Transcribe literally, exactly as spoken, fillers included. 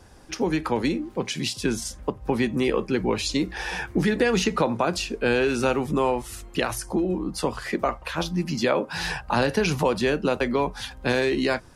człowiekowi, oczywiście z odpowiedniej odległości. Uwielbiają się kąpać, e, zarówno w piasku, co chyba każdy widział, ale też w wodzie, dlatego e, jak